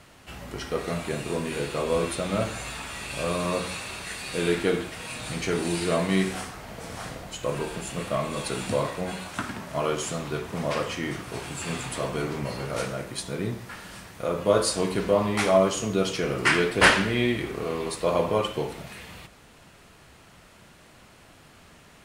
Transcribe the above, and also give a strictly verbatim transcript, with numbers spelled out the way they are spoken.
Բժշկական կենտրոնի ղեկավարությանը երեկ էլ մինչև ուշ ժամի շտաբօգնությունը կանգնած էր բակում, անհրաժեշտության դեպքում առաջի օգնությունը ցուցաբերվում է մեր հայրենակիցներին, բայց հոգեբանի անհրաժեշտություն դեռ չի եղել, եթե լինի վստահաբար կօգնենք։